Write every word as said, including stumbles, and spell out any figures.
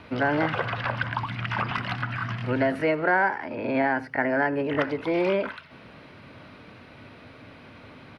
Benangnya kuda zebra ya, sekali lagi kita cuci.